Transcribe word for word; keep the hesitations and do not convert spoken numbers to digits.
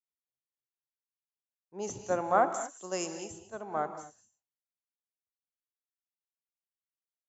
мистер макс плей мистер макс